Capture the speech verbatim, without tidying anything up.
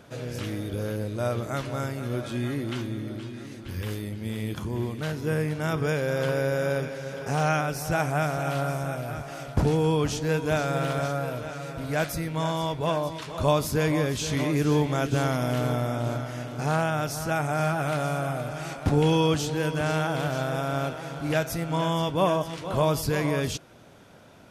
زیر لب من یوجی هی میخونه زینب از سحر پشت در یتیما با کاسه شیر اومدن از سحر پشت در یتیما با کاسه شیر